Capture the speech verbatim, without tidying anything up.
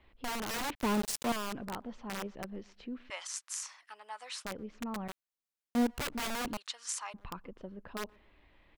He and I found a stone about the size of his two fists, and another slightly smaller, and had put one in each of the side pockets of the coat.